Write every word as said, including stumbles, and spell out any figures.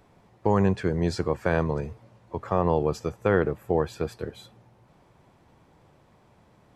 Born into a musical family, O'Connell was the third of four sisters.